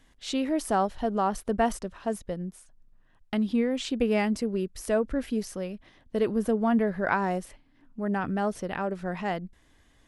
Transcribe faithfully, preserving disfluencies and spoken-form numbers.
She herself had lost the best of husbands, and here she began to weep so profusely that it was a wonder her eyes were not melted out of her head.